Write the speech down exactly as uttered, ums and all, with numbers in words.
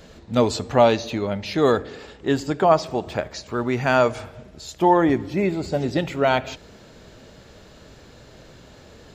No surprise to you, I'm sure, is the gospel text, where we have the story of Jesus and his interaction